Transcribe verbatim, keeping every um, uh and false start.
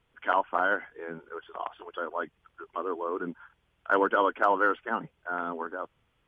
CAL FIRE, in, which is awesome, which I like, the mother load. And I worked out at Calaveras County. I uh, worked out